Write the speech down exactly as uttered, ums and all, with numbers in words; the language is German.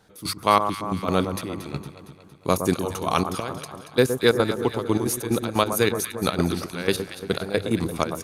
zu sprachlichen Banalitäten. Was den Autor antreibt, lässt er seine Protagonistin einmal selbst in einem Gespräch mit einer ebenfalls